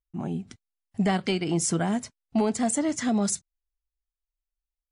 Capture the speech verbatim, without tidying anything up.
مایید. در غیر این صورت منتظر تماس